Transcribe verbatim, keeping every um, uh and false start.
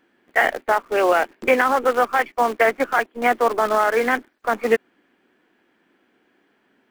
Taxıyeva. Beynəlxalq Qızıl Xaç Komitəsi hakimiyyət orqanları ilə konfiliksiya